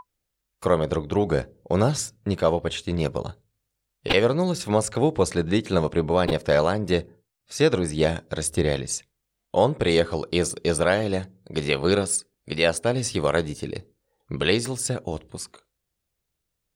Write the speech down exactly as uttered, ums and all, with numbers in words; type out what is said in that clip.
Кроме друг друга, у нас никого почти не было. Я вернулась в Москву после длительного пребывания в Таиланде, все друзья растерялись. Он приехал из Израиля, где вырос, где остались его родители. Близился отпуск.